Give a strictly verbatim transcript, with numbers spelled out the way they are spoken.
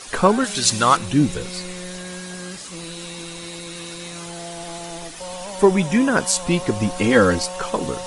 Comer does not do this. For we do not speak of the air as color,